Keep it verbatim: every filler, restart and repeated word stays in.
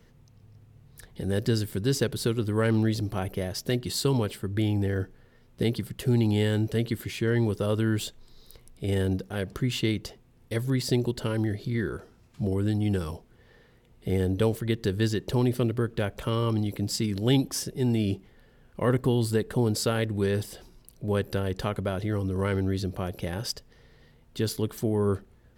And that does it for this episode of the Rhyme and Reason Podcast. Thank you so much for being there. Thank you for tuning in. Thank you for sharing with others. And I appreciate every single time you're here, more than you know. And don't forget to visit Tony Funderburk dot com, and you can see links in the articles that coincide with what I talk about here on the Rhyme and Reason Podcast. Just look for